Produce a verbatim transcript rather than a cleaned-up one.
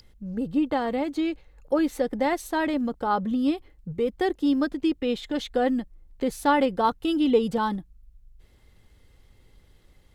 मिगी डर ऐ जे होई सकदा ऐ साढ़े मकाबलियें बेह्तर कीमत दी पेशकश करन ते साढ़े गाह्कें गी लेई जान।